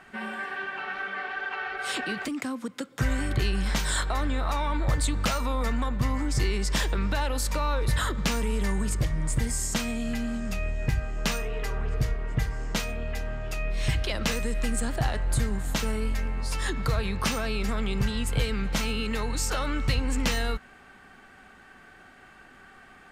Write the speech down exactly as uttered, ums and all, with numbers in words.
You think I would look pretty on your arm once you cover up my bruises and battle scars, but it always ends the same. Can't bear the things I've had to face. Got you crying on your knees in pain. Oh, some things never